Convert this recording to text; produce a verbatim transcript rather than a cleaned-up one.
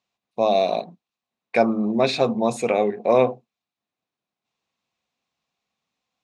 فكان مشهد مأثّر أوي، آه.